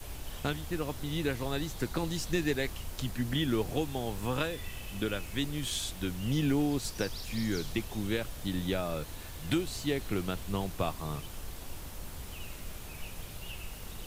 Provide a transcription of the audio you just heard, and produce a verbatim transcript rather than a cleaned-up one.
Invité d'Europe Midi, la journaliste Candice Nedelec qui publie le roman vrai de la Vénus de Milo, statue découverte il y a deux siècles maintenant par un